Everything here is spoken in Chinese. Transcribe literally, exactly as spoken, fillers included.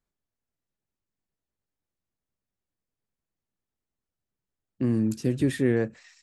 嗯，其实就是